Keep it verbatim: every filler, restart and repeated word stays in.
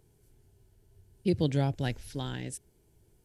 People drop like flies.